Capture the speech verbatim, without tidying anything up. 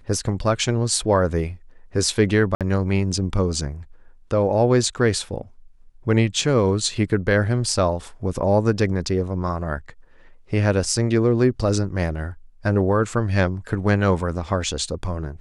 His complexion was swarthy, his figure by no means imposing, though always graceful. When he chose, he could bear himself with all the dignity of a monarch. He had a singularly pleasant manner, and a word from him could win over the harshest opponent.